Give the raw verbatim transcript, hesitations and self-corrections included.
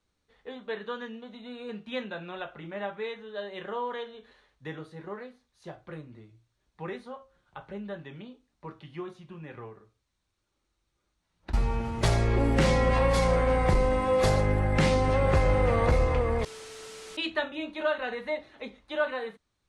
Eh, perdonen, entiendan, ¿no? La primera vez, errores. De los errores se aprende. Por eso, aprendan de mí, porque yo he sido un error. Y también quiero agradecer, eh, quiero agradecer.